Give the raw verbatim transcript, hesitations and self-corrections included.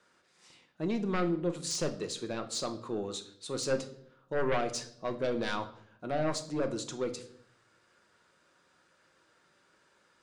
I knew the man would not have said this without some cause, so I said, "All right, I'll go now," and I asked the others to wait